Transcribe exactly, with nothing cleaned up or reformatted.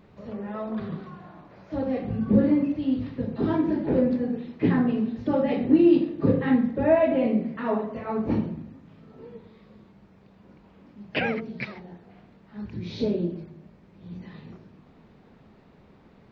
around us, so that we wouldn't see the consequences coming, so that we could unburden our doubting. We taught each other how to shade